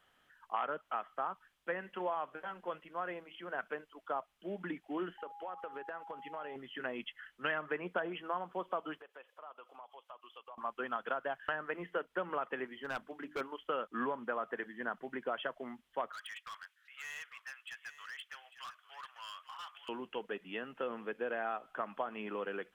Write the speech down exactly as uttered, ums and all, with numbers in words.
Arăt asta pentru a avea în continuare emisiunea, pentru ca publicul să poată vedea în continuare emisiunea aici. Noi am venit aici, nu am fost aduși de pe stradă, cum a fost adusă doamna Doina Gradea. Noi am venit să dăm la televiziunea publică, nu să luăm de la televiziunea publică, așa cum fac acești oameni. E evident ce se dorește, o platformă absolut obedientă în vederea campaniilor electorale.